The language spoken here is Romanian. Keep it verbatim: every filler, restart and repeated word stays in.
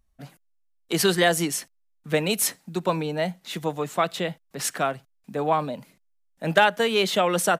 Iisus le-a zis, veniți după mine și vă voi face pescari de oameni. Îndată ei și-au lăsat